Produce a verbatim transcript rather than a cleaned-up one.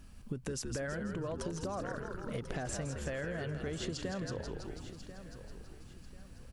With this baron dwelt his daughter, a passing fair and gracious damsel.